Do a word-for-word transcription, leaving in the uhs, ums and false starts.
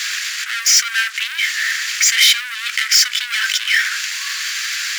Monsunabe, sashimi, and sukiyaki.